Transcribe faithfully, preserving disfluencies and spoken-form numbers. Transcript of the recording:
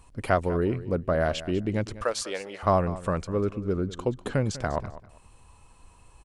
The cavalry, led by Ashby, began to press the enemy hard in front of a little village called Kernstown.